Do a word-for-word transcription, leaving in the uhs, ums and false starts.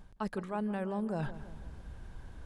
I could run no longer.